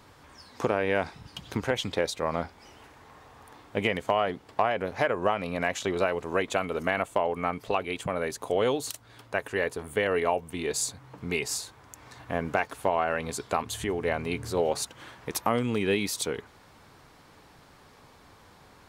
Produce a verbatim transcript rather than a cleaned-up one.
put a uh, compression tester on her. Again, if I, I had, a, had her running and actually was able to reach under the manifold and unplug each one of these coils, that creates a very obvious miss and backfiring as it dumps fuel down the exhaust. It's only these two.